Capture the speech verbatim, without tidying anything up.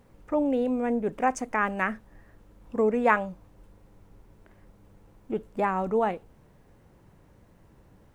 พรุ่งนี้มันหยุดราชการนะรู้หรือยังหยุดยาวด้วย